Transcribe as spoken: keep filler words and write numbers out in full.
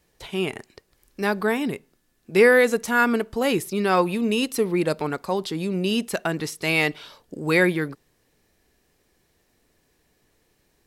hand. Now, granted, there is a time and a place. You know, you need to read up on a culture. You need to understand where you're